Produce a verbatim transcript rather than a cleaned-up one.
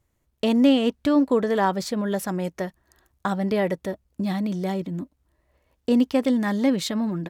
എന്നെ ഏറ്റവും കൂടുതൽ ആവശ്യമുള്ള സമയത്ത് അവന്റെ അടുത്ത് ഞാൻ ഇല്ലായിരുന്നു; എനിക്ക് അതിൽ നല്ല വിഷമമുണ്ട്.